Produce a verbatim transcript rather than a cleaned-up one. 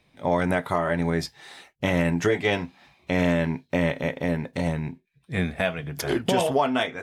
or in that car anyways, and drinking and, and, and, and, and having a good time. Just well, one night.